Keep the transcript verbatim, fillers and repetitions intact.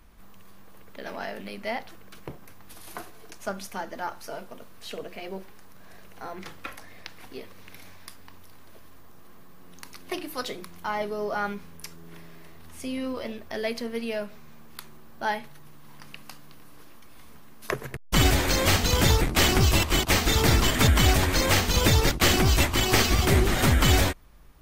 Don't know why I would need that. So I've just tied that up, so I've got a shorter cable. Um, yeah. Thank you for watching. I will um, see you in a later video. Bye.